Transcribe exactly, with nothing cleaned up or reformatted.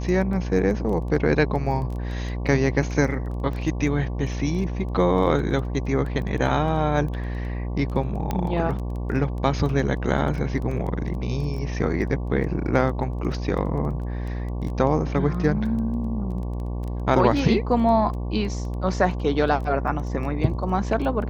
hacían hacer eso, pero era como que había que hacer objetivos específicos, el objetivo general y como Ya. los, los pasos de la clase, así como el inicio y después la conclusión y toda esa cuestión, Ah. algo Oye, y así. cómo, y, s- o sea, es que yo la verdad no sé muy bien cómo hacerlo porque